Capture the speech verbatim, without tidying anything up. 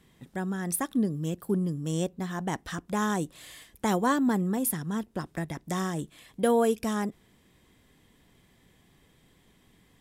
ประมาณสักหนึ่งเมตรคูณหนึ่งเมตรนะคะแบบพับได้แต่ว่ามันไม่สามารถปรับระดับได้โดยการ